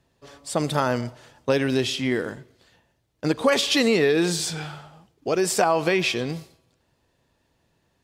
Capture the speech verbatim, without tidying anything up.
sometime later this year. And the question is, what is salvation?